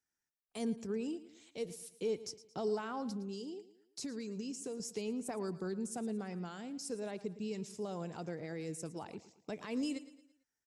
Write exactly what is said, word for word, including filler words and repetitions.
And three, it, it allowed me to release those things that were burdensome in my mind so that I could be in flow in other areas of life. Like I needed